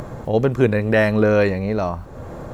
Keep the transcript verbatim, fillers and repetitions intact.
โอ้เป็นผื่นแดงๆเลยอย่างนี้เหรอ